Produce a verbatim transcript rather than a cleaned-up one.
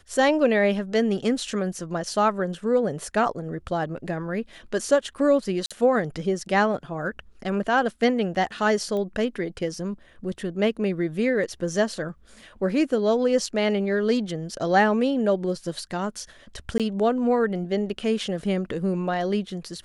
"Sanguinary have been the instruments of my sovereign's rule in Scotland," replied Montgomery, "but such cruelty is foreign to his gallant heart, and without offending that high-souled patriotism which would make me revere its possessor, were he the lowliest man in your legions, allow me, noblest of Scots, to plead one word in vindication of him to whom my allegiance is